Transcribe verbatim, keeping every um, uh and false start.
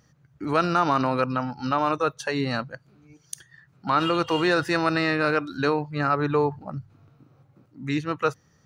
One ना मानो, अगर ना ना मानो तो अच्छा ही है। यहाँ पे मान लोगे तो भी एलसीएम वन है, अगर लो यहाँ भी लो वन, बीच में प्लस